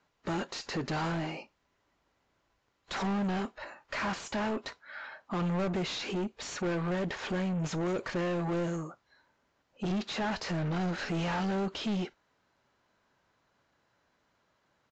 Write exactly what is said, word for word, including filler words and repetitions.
but to die. Torn up, cast out, on rubbish heaps where red flames work their will, each atom of the aloe keep.